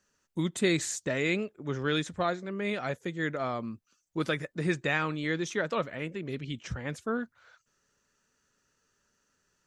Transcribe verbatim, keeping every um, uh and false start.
Ute staying was really surprising to me. I figured um, with like his down year this year, I thought if anything, maybe he'd transfer.